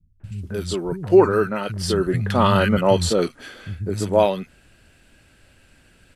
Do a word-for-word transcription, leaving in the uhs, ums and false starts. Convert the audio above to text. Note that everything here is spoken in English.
as a reporter, not serving time, and also as a volunteer.